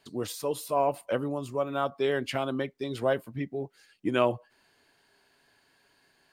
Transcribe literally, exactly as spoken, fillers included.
We're so soft. Everyone's running out there and trying to make things right for people. You know,